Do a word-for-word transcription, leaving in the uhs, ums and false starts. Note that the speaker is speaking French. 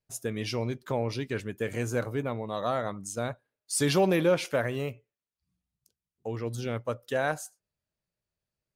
c'était mes journées de congé que je m'étais réservé dans mon horaire en me disant « Ces journées-là, je fais rien. Aujourd'hui, j'ai un podcast.